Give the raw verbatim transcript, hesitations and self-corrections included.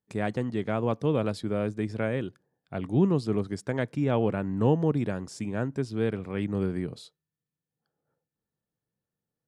que hayan llegado a todas las ciudades de Israel. Algunos de los que están aquí ahora no morirán sin antes ver el reino de Dios.